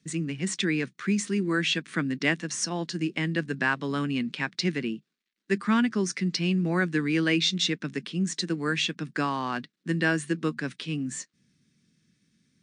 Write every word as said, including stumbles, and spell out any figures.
the history of priestly worship from the death of Saul to the end of the Babylonian captivity. The Chronicles contain more of the relationship of the kings to the worship of God than does the Book of Kings.